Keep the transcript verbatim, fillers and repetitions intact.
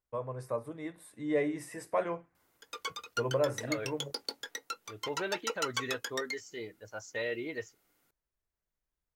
fama nos Estados Unidos e aí se espalhou pelo Brasil e pelo mundo. Eu tô vendo aqui, cara, o diretor desse, dessa série, desse,